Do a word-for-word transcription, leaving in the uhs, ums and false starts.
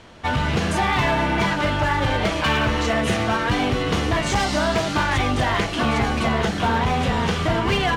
Telling everybody that I'm just fine. My troubled minds I can't confine. That we are